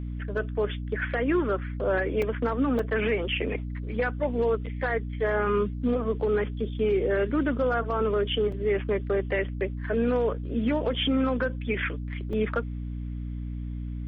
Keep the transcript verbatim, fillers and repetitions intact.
творческих союзов, и в основном это женщины. Я пробовала писать музыку на стихи Люды Головановой, очень известной поэтессы, но ее очень много пишут. И в